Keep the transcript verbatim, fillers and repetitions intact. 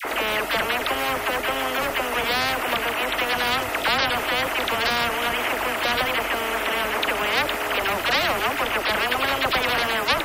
Eh, también como todo el mundo lo tengo ya, como que aquí estoy ganando, ahora no sé si podrá alguna dificultad la Dirección Nacional de Seguridad, que no creo, ¿no? Porque el carnet no me lo ando para llevar en el bolso.